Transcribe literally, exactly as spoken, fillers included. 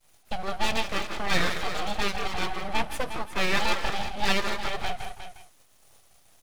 quindi viene calcolato dividendo la lunghezza focale per il piano